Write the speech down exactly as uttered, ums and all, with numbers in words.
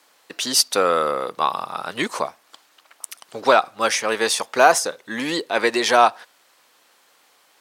des pistes euh, ben, à nu, quoi. Donc voilà, moi je suis arrivé sur place, lui avait déjà